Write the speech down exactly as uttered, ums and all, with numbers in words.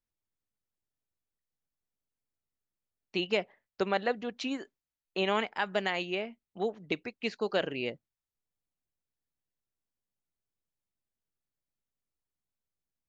ठीक है। तो मतलब जो चीज इन्होंने अब बनाई है वो डिपिक्ट किसको कर रही है?